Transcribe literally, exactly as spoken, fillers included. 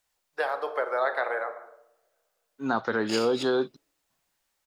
dejando perder la carrera. No, pero yo, yo,